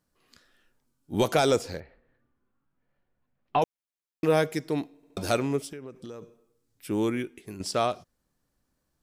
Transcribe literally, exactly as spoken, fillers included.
वकालत है। अब रहा कि तुम धर्म से मतलब चोरी, हिंसा